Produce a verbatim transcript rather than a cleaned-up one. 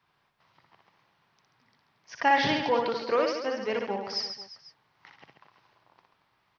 Скажи код устройства Sberbox.